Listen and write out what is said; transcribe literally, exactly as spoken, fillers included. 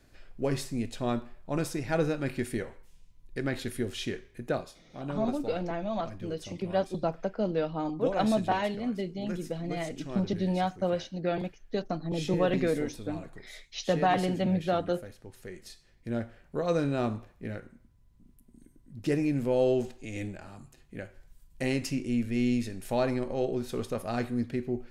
wasting your time. Honestly, how does that make you feel? It makes you feel shit. It does. Hamburg önemli aslında çünkü biraz uzakta kalıyor Hamburg ama Berlin dediğin gibi hani İkinci Dünya Savaşı'nı görmek istiyorsan hani duvarı görürsün. İşte Berlin'de müze adası. You know, rather than um, you know, getting involved in um, you know, anti-E Vs and fighting all, all this sort of stuff, arguing with people,